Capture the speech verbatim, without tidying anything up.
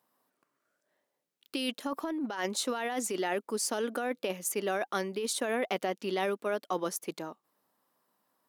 তীৰ্থখন বাঞ্চৱাৰা জিলাৰ কুশলগড় তেহছিলৰ অন্দেশ্বৰৰ এটা টিলাৰ ওপৰত অৱস্থিত।